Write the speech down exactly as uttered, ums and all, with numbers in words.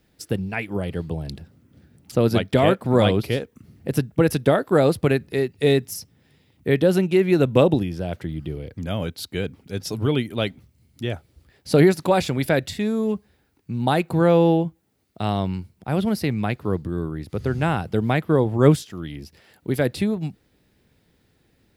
It's the Night Rider blend. So it's like a dark kit, roast. Like kit. It's a but it's a dark roast, but it, it it's it doesn't give you the bubblies after you do it. No, it's good. It's really like yeah. So here's the question: we've had two micro. Um, I always want to say micro breweries, but they're not. They're micro roasteries. We've had two